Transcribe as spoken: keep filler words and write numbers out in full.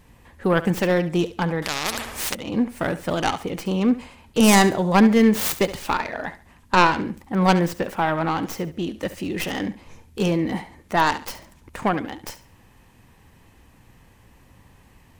who are considered the underdog sitting for the Philadelphia team, and London Spitfire. Um, and London Spitfire went on to beat the Fusion in that tournament.